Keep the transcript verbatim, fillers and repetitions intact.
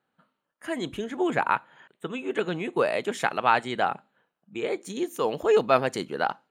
看你平时不傻，怎么遇着个女鬼就傻了吧唧的？别急，总会有办法解决的。